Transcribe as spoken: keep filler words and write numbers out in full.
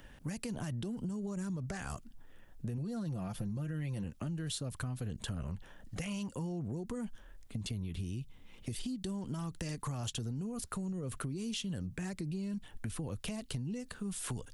reckon I don't know what I'm about. Then wheeling off and muttering in an under-self-confident tone, "Dang old Roper," continued he, "if he don't knock that cross to the north corner of creation and back again before a cat can lick her foot."